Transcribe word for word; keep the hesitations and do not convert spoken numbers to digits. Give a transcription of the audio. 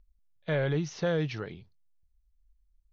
Early surgery